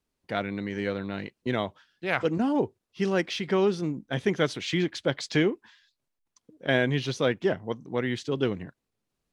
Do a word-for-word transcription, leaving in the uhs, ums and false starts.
got into me the other night, you know. Yeah. But no, he like, she goes, and I think that's what she expects too. And he's just like, yeah, what, what are you still doing here?